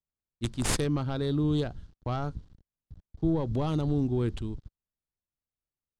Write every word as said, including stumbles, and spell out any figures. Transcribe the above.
ikisema haleluya, kwa kuwa Bwana Mungu wetu